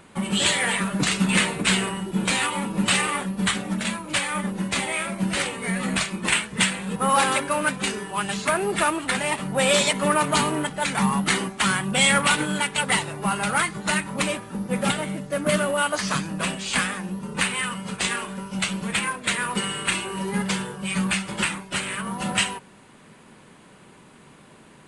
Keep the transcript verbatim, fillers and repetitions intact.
What you gonna do when the sun comes with it? Where you gonna run like a log? Find me run like a rabbit while I right back with it. You're gonna hit the river while the sun don't shine.